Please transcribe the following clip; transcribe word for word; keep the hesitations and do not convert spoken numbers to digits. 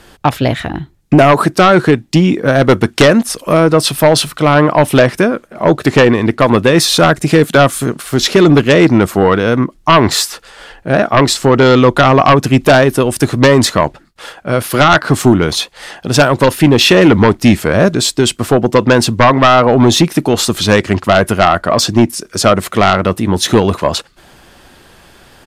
afleggen? Nou, getuigen die uh, hebben bekend uh, dat ze valse verklaringen aflegden. Ook degene in de Canadese zaak, die geven daar v- verschillende redenen voor. De, um, angst. Eh, angst voor de lokale autoriteiten of de gemeenschap. Uh, wraakgevoelens. Er zijn ook wel financiële motieven. Hè? Dus, dus bijvoorbeeld dat mensen bang waren om een ziektekostenverzekering kwijt te raken als ze niet zouden verklaren dat iemand schuldig was.